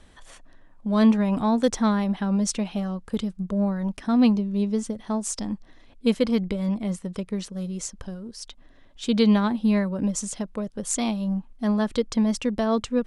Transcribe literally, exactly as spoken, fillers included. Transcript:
wondering all the time how Mister Hale could have borne coming to revisit Helston, if it had been as the vicar's lady supposed. She did not hear what Missus Hepworth was saying, and left it to Mister Bell to reply